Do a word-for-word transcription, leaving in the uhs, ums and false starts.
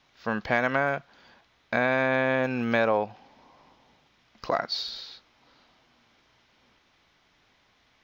from Panama, and metal class.